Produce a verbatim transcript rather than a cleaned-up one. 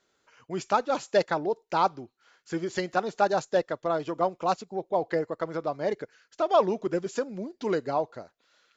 Um estádio Azteca lotado. Se você entrar no estádio Azteca para jogar um clássico qualquer com a camisa do América, você tá maluco, deve ser muito legal, cara.